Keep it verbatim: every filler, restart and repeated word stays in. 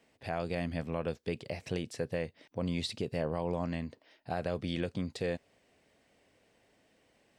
Power Game have a lot of big athletes that they want to use to get that role on, and uh, they'll be looking to